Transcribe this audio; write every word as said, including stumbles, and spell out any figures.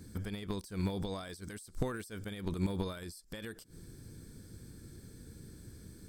have been able to mobilize, or their supporters have been able to mobilize better